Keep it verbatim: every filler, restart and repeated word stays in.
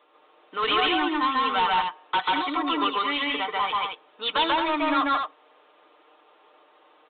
乗り降りの際には足元にご注意ください。にばん線の